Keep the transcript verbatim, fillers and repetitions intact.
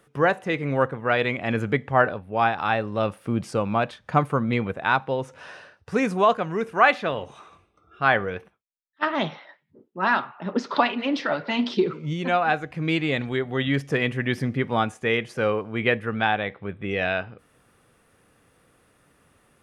breathtaking work of writing and is a big part of why I love food so much. Come From Me with Apples. Please welcome Ruth Reichl. Hi, Ruth. Hi. Wow, that was quite an intro. Thank you. You know, as a comedian, we, we're used to introducing people on stage, so we get dramatic with the... Uh...